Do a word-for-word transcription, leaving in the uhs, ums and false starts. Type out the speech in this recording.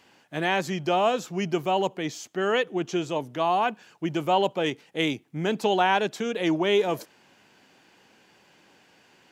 And as He does, we develop a spirit which is of God. We develop a, a mental attitude, a way of